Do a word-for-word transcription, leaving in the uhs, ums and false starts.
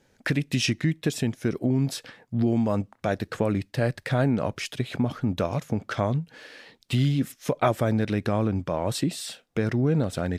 Kritische Güter sind für uns, wo man bei der Qualität keinen Abstrich machen darf und kann, die auf einer legalen Basis beruhen, also eine